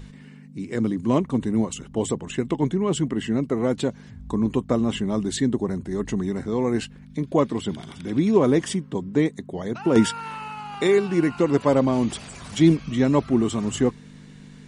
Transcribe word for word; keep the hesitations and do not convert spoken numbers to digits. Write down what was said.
Y Emily Blunt continúa, su esposa, por cierto, continúa su impresionante racha con un total nacional de ciento cuarenta y ocho millones de dólares en cuatro semanas. Debido al éxito de A Quiet Place, el director de Paramount, Jim Giannopoulos, anunció